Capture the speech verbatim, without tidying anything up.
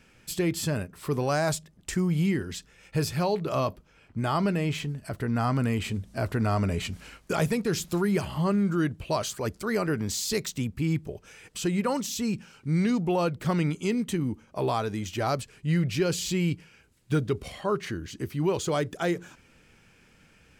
State Senate for the last two years has held up nomination after nomination after nomination. I think there's three hundred plus, like three hundred sixty people. So you don't see new blood coming into a lot of these jobs. You just see the departures, if you will. So I, I